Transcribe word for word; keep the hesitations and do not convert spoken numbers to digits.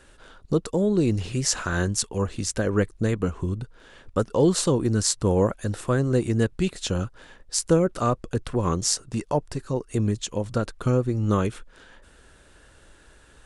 not only in his hands or his direct neighborhood, but also in a store and finally in a picture, stirred up at once the optical image of that curving knife